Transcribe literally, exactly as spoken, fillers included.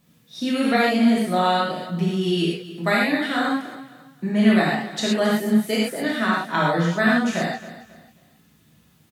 He would write in his log, the Reinhardt Minaret took less than six and a half hours round trip.